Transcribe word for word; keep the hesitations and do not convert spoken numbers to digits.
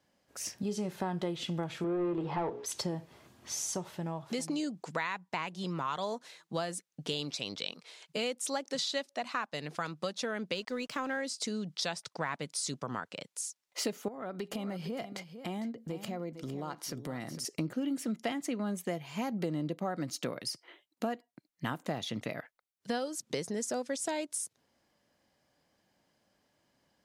Using a foundation brush really helps to soften off. This new grab baggy model was game-changing. It's like the shift that happened from butcher and bakery counters to just grab-it supermarkets. Sephora became a hit, and they carried lots of brands, including some fancy ones that had been in department stores, but not fashion fair. Those business oversights